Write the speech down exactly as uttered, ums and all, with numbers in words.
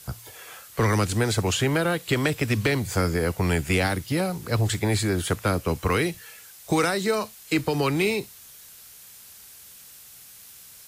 προγραμματισμένες από σήμερα και μέχρι και την Πέμπτη θα έχουν διάρκεια. Έχουν ξεκινήσει στις επτά το πρωί. Κουράγιο, υπομονή.